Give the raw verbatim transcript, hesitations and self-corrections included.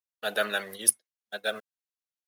Madame la ministre, Madame